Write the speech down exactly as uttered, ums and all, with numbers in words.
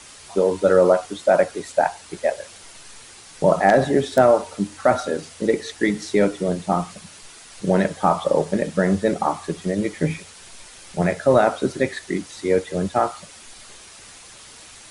molecules that are electrostatically stacked together. Well, as your cell compresses, it excretes C O two and toxins. When it pops open, it brings in oxygen and nutrition. When it collapses, it excretes C O two and toxins.